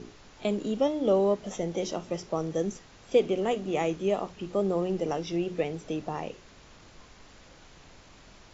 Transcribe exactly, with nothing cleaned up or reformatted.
An even lower percentage of respondents said they like the idea of people knowing the luxury brands they buy.